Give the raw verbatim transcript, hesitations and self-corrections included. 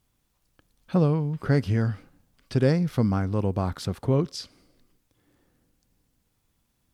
Hello, Craig here. Today, from my little box of quotes,